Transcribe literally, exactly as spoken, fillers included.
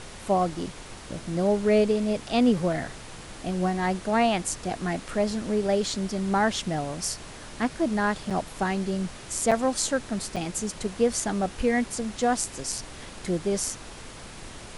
foggy, with no red in it anywhere, and when I glanced at my present relations in Marshmallows, I could not help finding several circumstances to give some appearance of justice to this